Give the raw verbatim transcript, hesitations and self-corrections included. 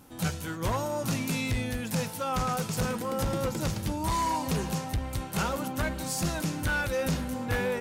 After all the years they thought I was a fool, I was practicing night and day.